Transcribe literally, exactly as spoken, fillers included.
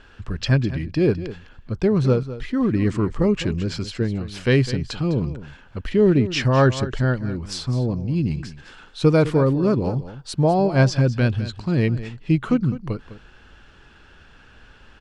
pretended he did, but there was a purity of reproach in Missus Stringham's face and tone, a purity charged apparently with solemn meanings, so that for a little, small as had been his claim, he couldn't but